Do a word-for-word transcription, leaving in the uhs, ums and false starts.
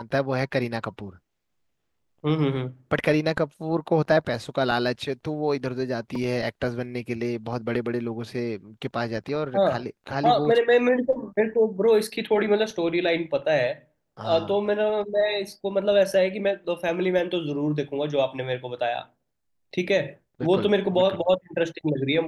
जानता है वो है करीना कपूर। हम्म हम्म हम्म। बट करीना कपूर को होता है पैसों का लालच, तो वो इधर उधर जाती है एक्टर्स बनने के लिए, बहुत बड़े बड़े लोगों से के पास जाती है और हाँ खाली खाली हाँ, वो। मेरे मैं मेरे को मेरे को ब्रो इसकी थोड़ी मतलब स्टोरी लाइन पता है। अ, हाँ। तो मेरा मैं इसको मतलब ऐसा है कि मैं तो फैमिली मैन तो जरूर देखूंगा जो आपने मेरे को बताया। ठीक है। वो तो बिल्कुल मेरे को बहुत बिल्कुल। बहुत इंटरेस्टिंग लग रही है।